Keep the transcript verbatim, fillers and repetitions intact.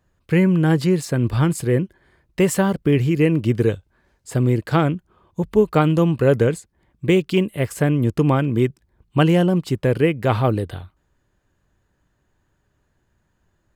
ᱯᱨᱮᱢ ᱱᱟᱡᱤᱨ ᱥᱟᱱᱵᱷᱟᱥ ᱨᱮᱱ ᱛᱮᱥᱟᱨ ᱯᱤᱲᱦᱤ ᱨᱮᱱ ᱜᱤᱫᱽᱨᱟᱹ ᱥᱟᱢᱤᱨ ᱠᱷᱟᱱ ᱩᱯᱯᱩᱠᱟᱱᱫᱚᱢ ᱵᱨᱟᱫᱟᱨᱥ ᱵᱮᱠ ᱤᱱ ᱮᱠᱥᱚᱱ ᱧᱩᱛᱩᱢᱟᱱ ᱢᱤᱫ ᱢᱟᱞᱚᱭᱟᱞᱚᱢ ᱪᱤᱛᱟᱹᱨ ᱨᱮᱭ ᱜᱟᱦᱟᱣ ᱞᱮᱫᱟ ᱾